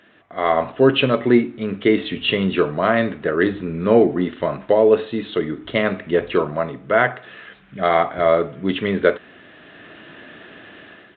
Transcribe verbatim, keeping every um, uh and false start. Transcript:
Uh, unfortunately, in case you change your mind, there is no refund policy, so you can't get your money back, uh, uh, which means that